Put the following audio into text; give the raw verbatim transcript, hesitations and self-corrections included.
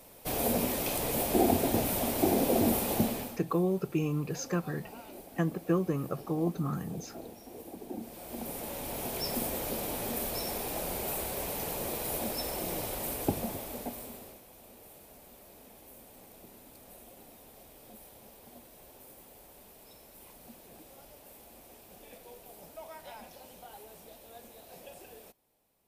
The gold being discovered, and the building of gold mines.